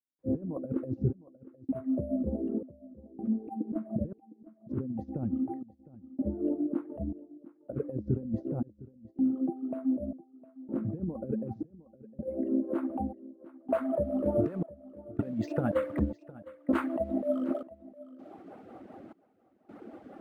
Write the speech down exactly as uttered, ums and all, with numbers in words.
Demo R S Remistani R S Remistani Demo R S Demo Remistani